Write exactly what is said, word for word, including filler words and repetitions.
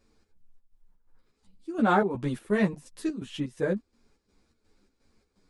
"You and I will be friends, too," she said.